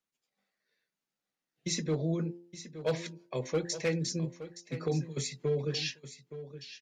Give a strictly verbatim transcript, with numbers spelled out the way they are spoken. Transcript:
Diese beruhen oft auf Volkstänzen, die kompositorisch